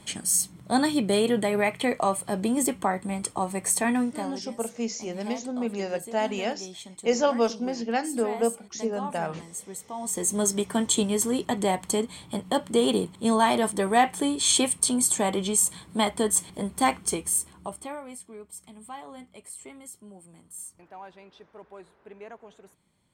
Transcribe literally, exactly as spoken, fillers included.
Ana Ribeiro, Director of A B I N S Department of External Intelligence. Una superfície de més d'un milió d'hectàrees és el bosc més gran d'Europa Occidental. Responses must be continuously adapted and updated in light of the rapidly shifting strategies, methods and tactics of terrorist groups and violent extremist movements. Então a gente propôs primeiro a construção